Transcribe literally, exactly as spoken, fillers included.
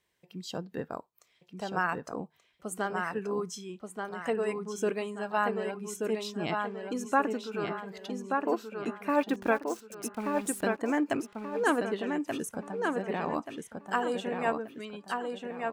jakim się odbywał. Jakim tematu, się odbywał. Poznanych tematu, ludzi, poznanych tego, ludzi, jak był zorganizowany, logistycznie. Jest bardzo dużo różnych czynników i każdy projekt i każdy z sentymentem, nawet jeżeli wszystko tam zagrało. Ale jeżeli miałbym wymienić, ale jeżeli miałbym